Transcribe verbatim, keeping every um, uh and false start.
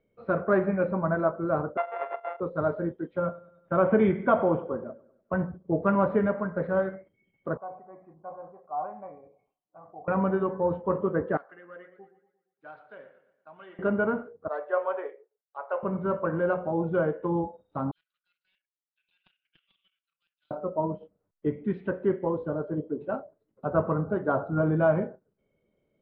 Surprising असं म्हणायला आपल्याला हरकत, सरासरीपेक्षा सरासरी इतका पाऊस पडला. पण कोकणवासियांना पण तशा प्रकारची काही चिंता करायचे कारण नाहीये, कारण कोकणामध्ये जो पाऊस पडतो त्याची आकडेवारी खूप जास्त आहे. त्यामुळे एकंदरच राज्यामध्ये आतापर्यंत पडलेला पाऊस जो आहे तो चांगला, जास्त पाऊस एकतीस टक्के पाऊस सरासरीपेक्षा आतापर्यंत जास्त झालेला आहे.